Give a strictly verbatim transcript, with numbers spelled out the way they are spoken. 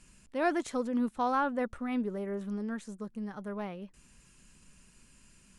There are the children who fall out of their perambulators when the nurse is looking the other way.